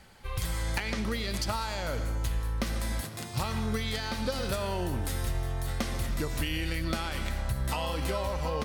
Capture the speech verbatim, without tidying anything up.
Angry and tired, hungry and alone. You're feeling like all your hope